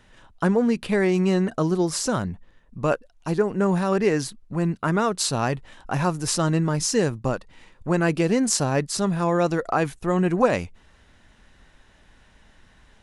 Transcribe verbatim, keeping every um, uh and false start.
I'm only carrying in a little sun, but I don't know how it is. When I'm outside, I have the sun in my sieve, but when I get inside, somehow or other I've thrown it away.